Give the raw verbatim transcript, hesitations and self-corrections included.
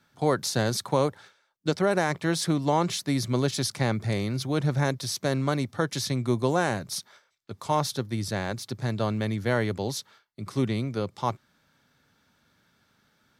Report says, quote, "The threat actors who launched these malicious campaigns would have had to spend money purchasing Google Ads. The cost of these ads depend on many variables, including the pop